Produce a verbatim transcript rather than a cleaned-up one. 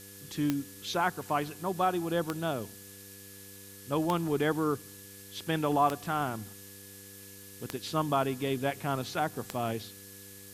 to sacrifice that nobody would ever know. No one would ever spend a lot of time, but that somebody gave that kind of sacrifice